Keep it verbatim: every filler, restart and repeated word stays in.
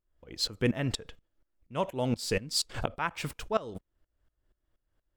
boys have been entered. Not long since, a batch of twelve